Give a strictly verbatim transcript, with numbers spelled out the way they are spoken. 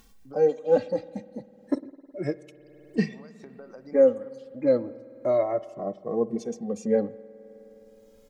ايوه. الممثل ده القديم جامد شويه. جامد. اه عارف عارف، انا برضه ناسي اسمه بس جامد.